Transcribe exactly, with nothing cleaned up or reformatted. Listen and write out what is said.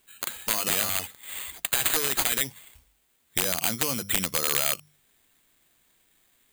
But yeah. uh, that's really exciting. Yeah, I'm going the peanut butter route.